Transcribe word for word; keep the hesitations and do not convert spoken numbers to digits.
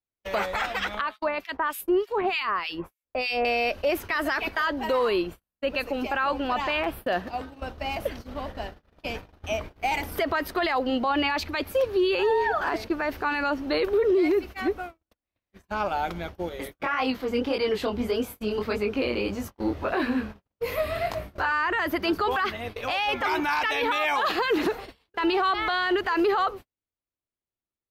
A cueca tá cinco reais. É, esse casaco tá dois. Você quer comprar alguma peça? Alguma peça de roupa? É, é, era... Você pode escolher algum boné, acho que vai te servir, hein? Ah, acho que vai ficar um negócio bem bonito. Vai ficar bom. Instalaram minha cueca. Caiu, foi sem querer no chão, pisei em cima, foi sem querer, desculpa. Para, você tem que comprar. Boné, eu Ei, tá, nada, tá, é me meu. tá me roubando, tá me roubando.